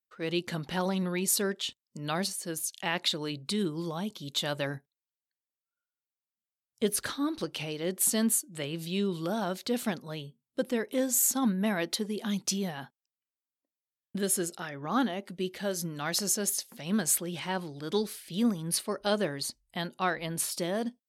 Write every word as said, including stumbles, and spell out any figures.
Pretty compelling research. Narcissists actually do like each other. It's complicated since they view love differently, but there is some merit to the idea. This is ironic because narcissists famously have little feelings for others and are instead